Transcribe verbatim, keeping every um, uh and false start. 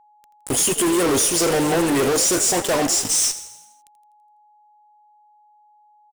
Pour soutenir le sous-amendement numéro sept cent quarante-six.